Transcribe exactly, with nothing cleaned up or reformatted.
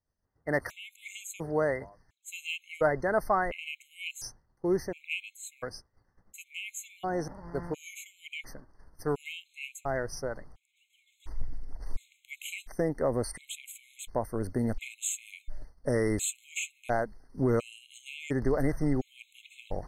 in a cohesive way to identify pollution source to maximize the pollution reduction throughout the entire setting. Think of a buffer as being a, a that will allow you to do anything you want